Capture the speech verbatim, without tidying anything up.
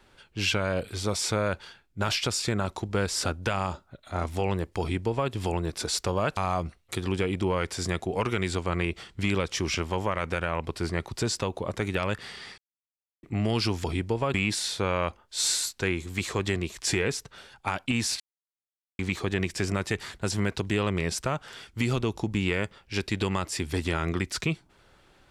že zase našťastie na Kube sa dá voľne pohybovať, voľne cestovať a keď ľudia idú aj cez nejakú organizovaný výlet, či už vo Varadere alebo cez nejakú cestovku a tak ďalej, môžu pohybovať, ísť z tých vychodených ciest a ísť vychodených cez, nazvime to biele miesta. Výhodou Kuby je, že tí domáci vedia anglicky